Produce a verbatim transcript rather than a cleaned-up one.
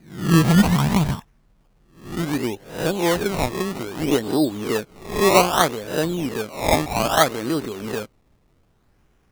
你很狂爱的。全国市场增值一点九五亿吨，富邦二点三亿吨，黄牌二点六九亿吨。